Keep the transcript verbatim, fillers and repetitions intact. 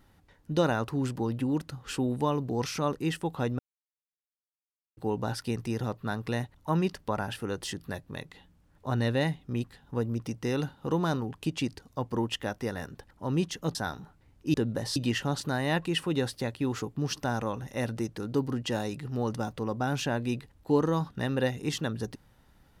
Darált húsból gyúrt, sóval, borssal és fokhagymával kolbászként írhatnánk le, amit parázs fölött sütnek meg. A neve, mik vagy mititél, románul kicsit, aprócskát jelent. A mics a szám. Így többes. Így is használják és fogyasztják jó sok mustárral, Erdélytől Dobrudzsáig, Moldvától a Bánságig, korra, nemre és nemzeti.